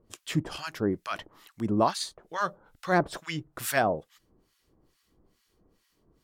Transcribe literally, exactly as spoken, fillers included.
too tawdry, but we lost, or perhaps we fell.